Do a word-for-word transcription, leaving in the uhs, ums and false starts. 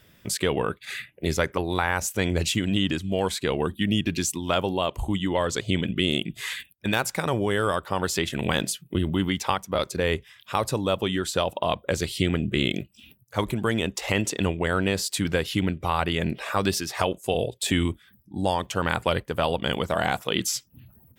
skill work. And he's like, the last thing that you need is more skill work. You need to just level up who you are as a human being. And that's kind of where our conversation went. We, we we talked about today how to level yourself up as a human being, how we can bring intent and awareness to the human body, and how this is helpful to long-term athletic development with our athletes.